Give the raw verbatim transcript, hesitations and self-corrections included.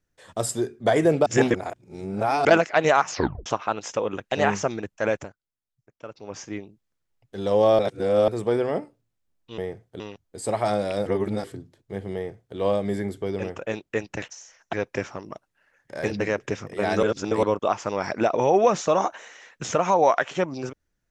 اصل بعيدا بقى زي من ع- بالك انهي احسن؟ صح، انا نسيت اقول لك انهي مم. احسن من الثلاثه الثلاث ممثلين. اللي هو ده سبايدر مان م- مية. م. الصراحة أنا روبرت نافيلد مية في المية اللي هو أميزنج سبايدر انت مان. انت انت كده بتفهم بقى. انت كده بتفهم لان يعني ده ان هو برضه احسن واحد. لا، وهو الصراحه الصراحه هو اكيد كان بالنسبه